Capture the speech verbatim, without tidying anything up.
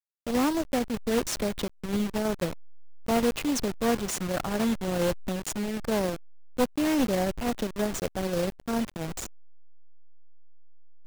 The lawn looked like a great stretch of green velvet, while the trees were gorgeous in their autumn glory of crimson and gold, with here and there a patch of russet by way of contrast.